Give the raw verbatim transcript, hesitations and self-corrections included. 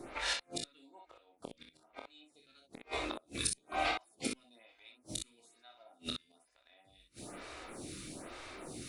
ちゃんと動くかどうかっていう確認していただくことなんですけど、今ね、勉強しながらになりますかね。